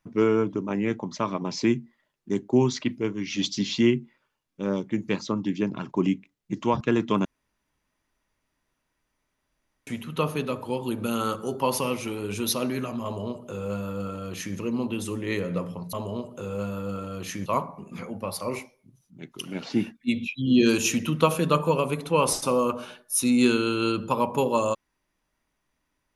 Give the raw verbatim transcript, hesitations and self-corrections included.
peut de manière comme ça ramasser les causes qui peuvent justifier euh, qu'une personne devienne alcoolique. Et toi, quel est ton avis? Je suis tout à fait d'accord. Et ben, au passage, je, je salue la maman. Euh, je suis vraiment désolé d'apprendre maman. Euh, je suis là, au passage. Merci. Et puis, euh, je suis tout à fait d'accord avec toi. Ça, c'est euh, par rapport à